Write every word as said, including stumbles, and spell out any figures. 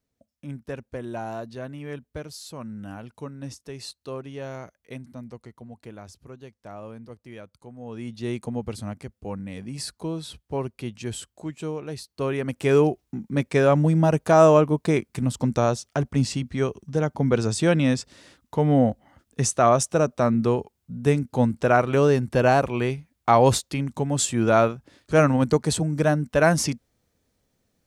interpelada ya a nivel personal con esta historia, en tanto que como que la has proyectado en tu actividad como D J, como persona que pone discos? Porque yo escucho la historia, me quedo, me queda muy marcado algo que, que nos contabas al principio de la conversación, y es como estabas tratando de encontrarle o de entrarle a Austin como ciudad. Claro, en un momento que es un gran tránsito